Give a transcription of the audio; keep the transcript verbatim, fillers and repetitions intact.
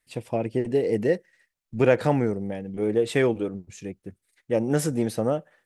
şey fark ede ede bırakamıyorum yani. Böyle şey oluyorum sürekli. Yani nasıl diyeyim sana?